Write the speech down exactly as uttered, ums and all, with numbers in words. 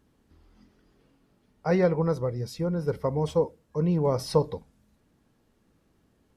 Hay algunas variaciones del famoso Oniwa Soto.